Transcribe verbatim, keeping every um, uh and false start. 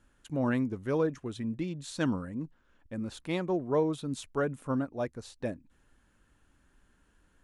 This morning the village was indeed simmering, and the scandal rose and spread from it like a stench.